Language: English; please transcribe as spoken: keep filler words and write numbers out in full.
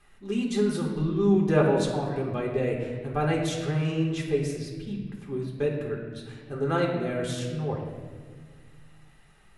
Legions of blue devils haunted him by day, and by night strange faces peeped through his bed curtains, and the nightmare snorted.